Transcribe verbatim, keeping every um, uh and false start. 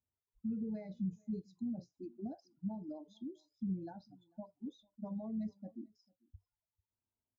Produeix uns fruits comestibles molt dolços, similars als cocos, però molt més petits.